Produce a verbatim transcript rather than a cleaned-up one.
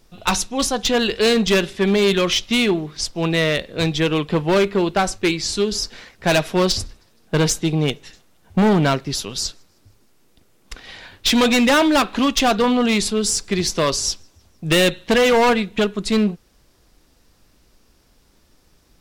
A spus acel înger femeilor, știu, spune îngerul, că voi căutați pe Iisus care a fost răstignit, nu un alt Iisus. Și mă gândeam la crucea Domnului Iisus Hristos. De trei ori, cel puțin